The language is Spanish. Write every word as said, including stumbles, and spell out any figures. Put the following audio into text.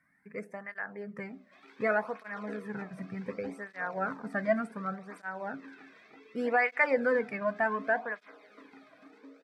que está en el ambiente, y abajo ponemos ese recipiente que dices de agua, o sea, ya nos tomamos esa agua, y va a ir cayendo de que gota a gota, pero